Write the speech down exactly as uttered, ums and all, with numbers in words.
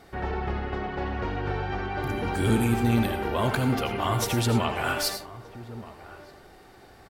Good evening and welcome to Monsters Among Us.